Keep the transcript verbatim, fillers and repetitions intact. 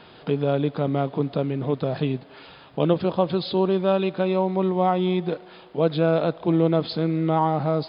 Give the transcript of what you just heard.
بذلك ما كنت منه تحيد. ونفخ في الصور ذلك يوم الوعيد، وجاءت كل نفس معها